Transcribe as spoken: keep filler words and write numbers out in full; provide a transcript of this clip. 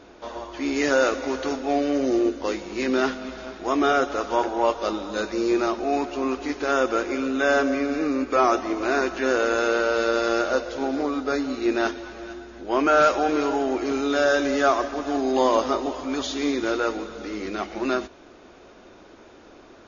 فيها كتب قيمة وما تفرق الذين أوتوا الكتاب إلا من بعد ما جاءتهم البينة وما أمروا إلا ليعبدوا الله مخلصين له الدين حنفاء